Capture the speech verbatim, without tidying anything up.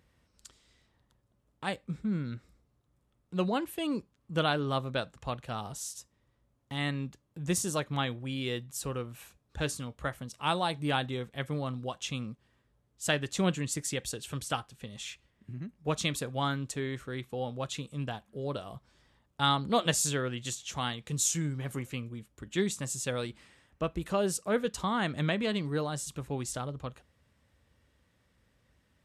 I hmm. The one thing that I love about the podcast, and this is like my weird sort of personal preference, I like the idea of everyone watching, say, the two hundred sixty episodes from start to finish. Mm-hmm. Watching episode one, two, three, four, and watching in that order. Um, not necessarily just try and consume everything we've produced necessarily, but because over time, and maybe I didn't realize this before we started the podcast,